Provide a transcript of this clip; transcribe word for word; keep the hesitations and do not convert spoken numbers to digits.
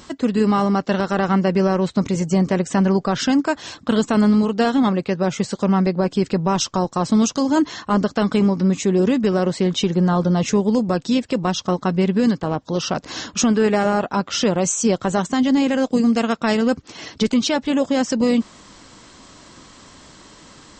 Түрдүү маалыматтарга караганда Беларустун президенти Александр Лукашенко Кыргызстандын мурдагы мамлекет башчысы Курманбек Бакиевке баш калка сунуш кылган. Андыктан кыймылдын мүчөлөрү Беларусь элчилигинин алдына чогулуп Бакиевке баш калка бербөөнү талап кылышат. Ошондой эле алар АКШ, Россия, Казакстан жана эл аралык уюмдарга кайрылып, жетинчи апрель окуясы боюнча